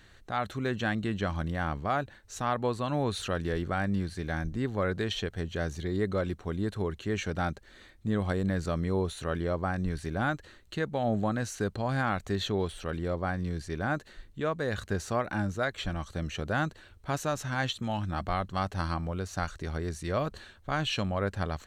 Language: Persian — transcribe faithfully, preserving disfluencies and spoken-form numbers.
در طول جنگ جهانی اول سربازان استرالیایی و نیوزیلندی وارد شبه جزیره گالیپولی ترکیه شدند. نیروهای نظامی استرالیا و نیوزیلند که با عنوان سپاه ارتش استرالیا و نیوزیلند یا به اختصار انزک شناخته می‌شدند، پس از هشت ماه نبرد و تحمل سختی‌های زیاد و شمار تلف